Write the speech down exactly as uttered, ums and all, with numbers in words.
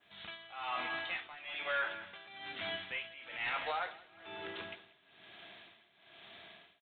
Um, can't find anywhere safety banana flag.